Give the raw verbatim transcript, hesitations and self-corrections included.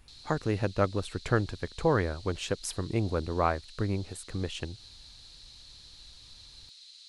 Hardly had Douglas returned to Victoria when ships from England arrived bringing his commission.